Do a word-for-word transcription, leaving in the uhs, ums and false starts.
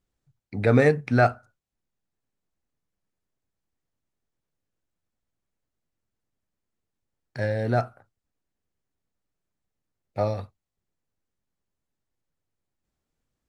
جماد لا. آه لا. اه.